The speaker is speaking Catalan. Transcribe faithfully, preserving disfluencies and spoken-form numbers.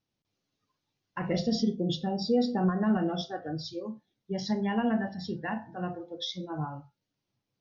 Aquestes circumstàncies demanen la nostra atenció i assenyalen la necessitat de la protecció naval.